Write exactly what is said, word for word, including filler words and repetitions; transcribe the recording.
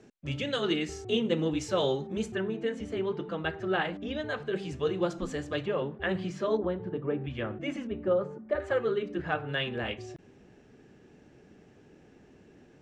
Did you know this? In the movie Soul, Mister Mittens is able to come back to life even after his body was possessed by Joe and his soul went to the great beyond. This is because cats are believed to have nine lives.